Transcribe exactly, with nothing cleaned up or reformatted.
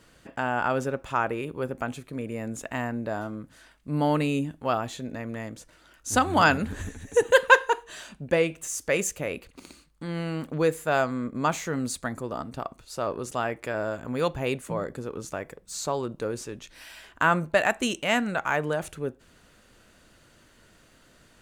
Uh, I was at a party with a bunch of comedians, and um, Moni, well, I shouldn't name names, someone baked space cake mm, with um, mushrooms sprinkled on top. So it was like, uh, and we all paid for it because it was like solid dosage. Um, but at the end, I left with